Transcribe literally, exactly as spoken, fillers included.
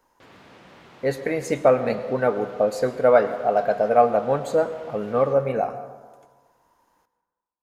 És principalment conegut pel seu treball a la catedral de Monza, al nord de Milà.